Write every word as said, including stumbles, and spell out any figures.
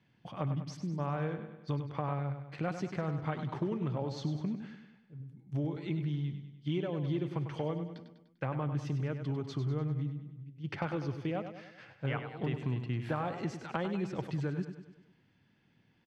auch am liebsten mal so ein paar Klassiker, ein paar Ikonen raussuchen, wo irgendwie jeder und jede von träumt, da mal ein bisschen mehr drüber zu hören, wie, wie die Karre so fährt. Ja, und definitiv. Da ist einiges auf dieser Liste.